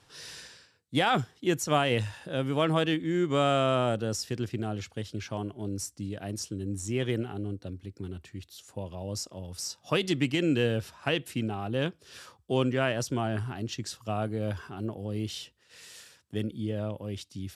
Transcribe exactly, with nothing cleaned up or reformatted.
Ja, ihr zwei, wir wollen heute über das Viertelfinale sprechen, schauen uns die einzelnen Serien an und dann blicken wir natürlich voraus aufs heute beginnende Halbfinale. Und ja, erstmal Einstiegsfrage an euch. Wenn ihr euch die